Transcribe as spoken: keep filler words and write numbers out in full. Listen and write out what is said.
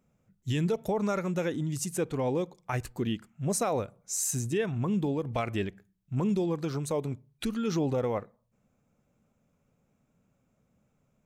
Енді қор нарығындағы инвестиция туралы айтып көрейік. Мысалы, сізде мың доллар бар делік. мың долларды жұмсаудың түрлі жолдары бар.